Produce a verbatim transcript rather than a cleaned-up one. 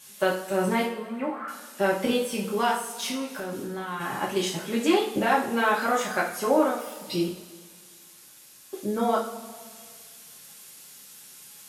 Этот, знаете, нюх, третий глаз, чуйка на отличных людей, да, на хороших актеров. Но